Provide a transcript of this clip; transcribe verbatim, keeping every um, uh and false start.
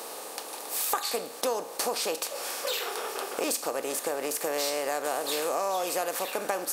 Fucking don't push it. He's covered, he's covered, he's covered. Oh, he's on a fucking bounce.